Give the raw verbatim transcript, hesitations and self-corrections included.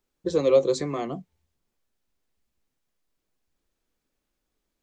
empezando la otra semana.